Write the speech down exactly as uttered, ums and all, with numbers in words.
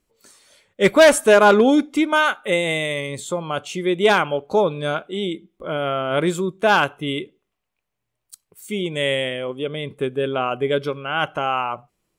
E questa era l'ultima, e insomma ci vediamo con i uh, risultati fine ovviamente della, della giornata